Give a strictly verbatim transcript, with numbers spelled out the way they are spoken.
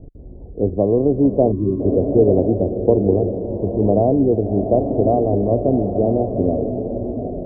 Els valors resultants i l'aplicació de la dita fórmula se sumaran i el resultat serà la nota mitjana final.